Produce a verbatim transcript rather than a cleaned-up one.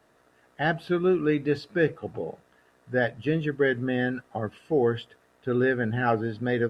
Absolutely despicable that gingerbread men are forced to live in houses made of